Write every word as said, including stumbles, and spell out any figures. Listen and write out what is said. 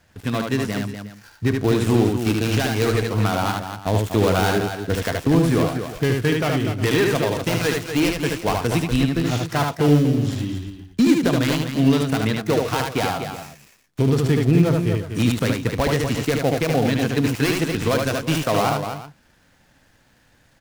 no final de dezembro. Depois o Tigre em janeiro retornará ao seu horário das quatorze horas. Perfeitamente. Beleza, Paulo? Sempre às terças, quartas e quintas. Às quatorze. E também um lançamento que é o Hackeado. Toda segunda-feira. Isso aí, você pode assistir a qualquer momento. Já temos três episódios, assista lá.